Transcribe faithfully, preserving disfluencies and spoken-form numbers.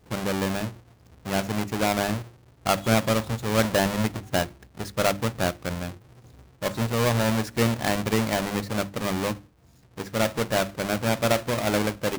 Phone कर लेना है। यहाँ से नीचे जाना है, आपको यहाँ पर ऑप्शन होगा डायनेमिक इफेक्ट, इस पर आपको टैप करना है। ऑप्शन होगा home screen entering animation after unlock, इस पर आपको टैप करना है। तो यहाँ पर आपको अलग अलग तरीके